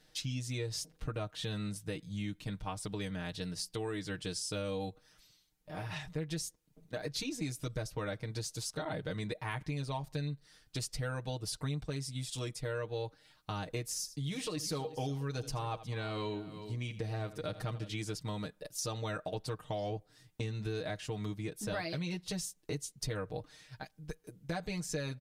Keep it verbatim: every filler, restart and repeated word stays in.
cheesiest productions that you can possibly imagine. The stories are just so uh, they're just uh, cheesy is the best word I can just describe. I mean, the acting is often just terrible. The screenplay is usually terrible. Uh, it's usually so over the top. You know, you need to have a come to Jesus moment somewhere, altar call in the actual movie itself. Right. I mean, it just it's terrible. Uh, th- that being said,